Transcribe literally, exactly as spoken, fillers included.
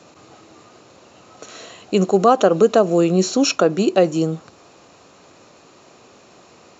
инкубатор бытовой несушка би один